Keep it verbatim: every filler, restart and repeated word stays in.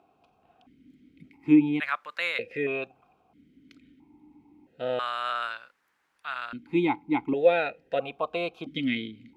คืออย่างนี้นะครับโปเต้คือเอ่ออ่าคืออยากอยากรู้ว่าตอนนี้โปเต้คิดยังไง